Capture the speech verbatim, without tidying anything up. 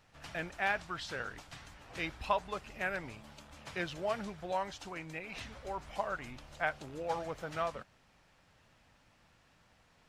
An adversary, a public enemy, is one who belongs to a nation or party at war with another.